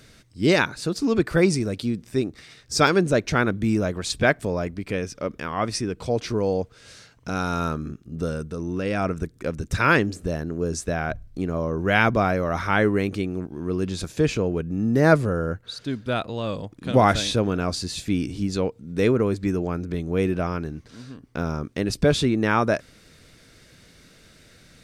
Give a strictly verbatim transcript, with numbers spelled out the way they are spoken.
Yeah, so it's a little bit crazy. Like you think Simon's like trying to be like respectful, like because uh, obviously the cultural, um, the the layout of the of the times then was that you know a rabbi or a high-ranking religious official would never stoop that low, wash someone else's feet. He's they would always be the ones being waited on, and mm-hmm. um, and especially now that